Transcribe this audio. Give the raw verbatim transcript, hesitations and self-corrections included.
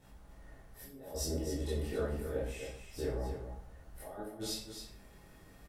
Nelson gives you to curing fish. Zero. Farmers